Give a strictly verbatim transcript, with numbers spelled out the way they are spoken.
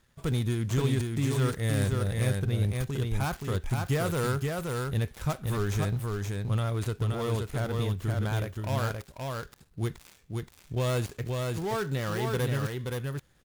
company to Julius Caesar and, uh, Anthony and Cleopatra together, together in a cut version, version when I was at the Royal Academy of Dramatic Art, which which was was extraordinary, but I've never but I've never